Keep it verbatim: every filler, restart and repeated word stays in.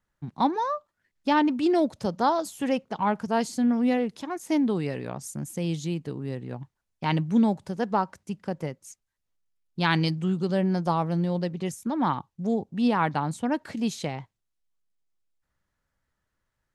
Ama yani bir noktada sürekli arkadaşlarını uyarırken seni de uyarıyor aslında. Seyirciyi de uyarıyor. Yani bu noktada bak dikkat et. Yani duygularına davranıyor olabilirsin ama bu bir yerden sonra klişe.